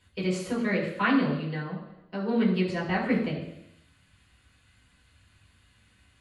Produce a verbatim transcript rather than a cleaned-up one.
It is so very final, you know. A woman gives up everything.